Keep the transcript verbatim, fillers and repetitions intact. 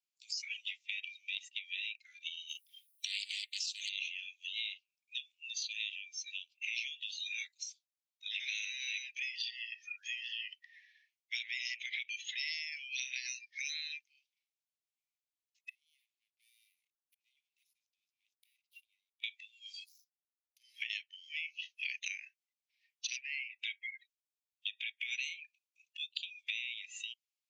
Tô saindo de férias mês que vem, cara, e é, é sua região aí, não, não é sua região, essa região dos lagos, tá ligado? Entendi, entendi. Vai vir pra Cabo Frio, Arraial do Cabo. Aí é bom, hein? Vai tá. Já bem, me preparei um pouquinho bem, assim.